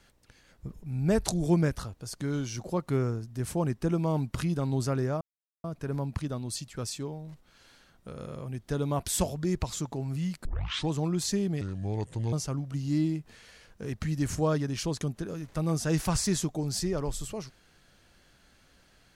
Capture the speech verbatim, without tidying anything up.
Mettre ou remettre, parce que je crois que des fois on est tellement pris dans nos aléas, tellement pris dans nos situations, euh, on est tellement absorbé par ce qu'on vit, que chose on le sait, mais on a tendance à l'oublier. Et puis des fois il y a des choses qui ont tendance à effacer ce qu'on sait. Alors ce soir, je...